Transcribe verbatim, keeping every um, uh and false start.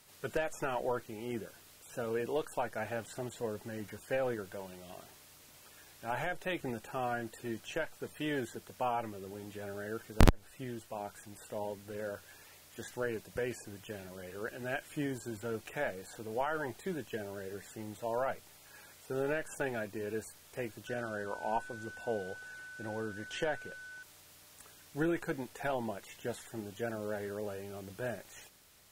But that's not working either. So it looks like I have some sort of major failure going on. Now I have taken the time to check the fuse at the bottom of the wind generator because I have a fuse box installed there just right at the base of the generator, and that fuse is okay. So the wiring to the generator seems alright. So the next thing I did is take the generator off of the pole in order to check it. Really couldn't tell much just from the generator laying on the bench.